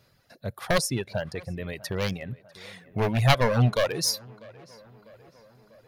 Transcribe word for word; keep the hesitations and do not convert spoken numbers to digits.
across the Atlantic and the Mediterranean, where we have our own goddess,